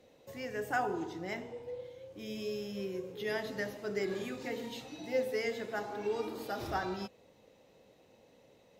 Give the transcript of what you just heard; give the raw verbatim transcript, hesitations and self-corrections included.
Fiz é saúde, né? E diante dessa pandemia, o que a gente deseja para todos, as famílias,